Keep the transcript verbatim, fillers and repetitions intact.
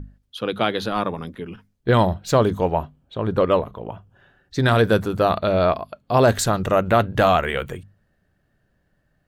se oli kaiken sen arvoinen kyllä. Joo, se oli kova. Se oli todella kova. Siinä oli tätä uh, Aleksandra Daddario.